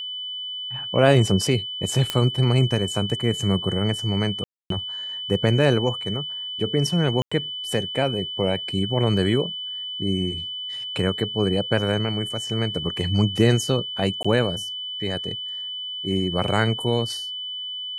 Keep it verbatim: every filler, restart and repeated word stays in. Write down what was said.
Hola, Edinson, sí, ese fue un tema interesante que se me ocurrió en ese momento, ¿no? Depende del bosque, ¿no? Yo pienso en el bosque cerca de por aquí, por donde vivo, y creo que podría perderme muy fácilmente porque es muy denso, hay cuevas, fíjate, y barrancos.